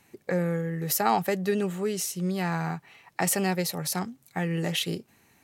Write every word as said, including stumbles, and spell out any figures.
Euh, le sein, en fait, de nouveau, il s'est mis à, à s'énerver sur le sein, à le lâcher.